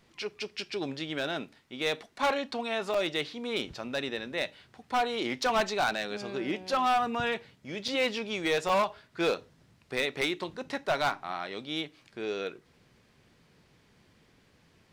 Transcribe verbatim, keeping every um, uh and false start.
쭉쭉쭉쭉 움직이면은 이게 폭발을 통해서 이제 힘이 전달이 되는데 폭발이 일정하지가 않아요. 그래서 음. 그 일정함을 유지해주기 위해서 그 배, 배기통 끝에다가 아, 여기 그